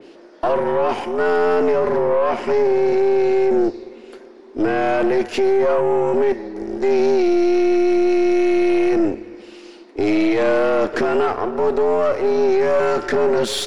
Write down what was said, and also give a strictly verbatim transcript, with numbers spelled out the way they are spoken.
الرحمن الرحيم مالك يوم الدين إياك نعبد وإياك نستعين